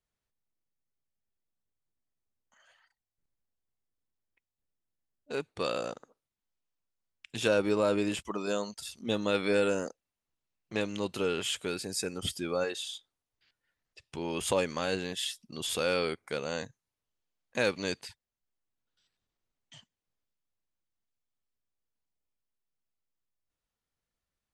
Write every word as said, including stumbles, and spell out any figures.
Epá, já vi lá vídeos por dentro, mesmo a ver, eh, mesmo noutras coisas sem ser nos festivais, tipo só imagens no céu, caralho. É bonito.